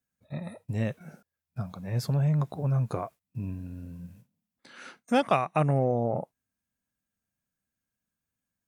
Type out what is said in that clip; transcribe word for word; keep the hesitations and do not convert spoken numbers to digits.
ね。ね。なんかね、その辺がこうなんか、うーん。なんか、あの